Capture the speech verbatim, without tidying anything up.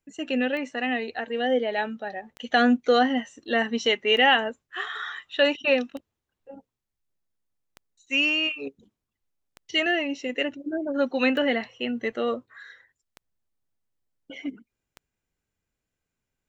Dice que no revisaran arri- arriba de la lámpara, que estaban todas las, las billeteras. Yo dije, sí, lleno de billeteras, todos los documentos de la gente, todo.